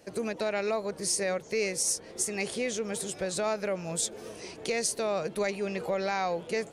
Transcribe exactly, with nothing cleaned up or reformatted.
Δούμε τώρα λόγω της εορτής, συνεχίζουμε στους πεζόδρομους και στο, του Αγίου Νικολάου και